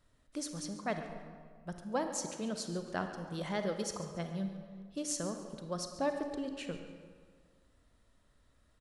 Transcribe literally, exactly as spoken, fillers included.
This was incredible, but when Citrinus looked at the head of his companion, he saw it was perfectly true.